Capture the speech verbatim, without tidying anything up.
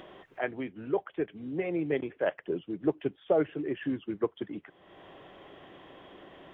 And we've looked at many, many factors. We've looked at social issues. We've looked at economic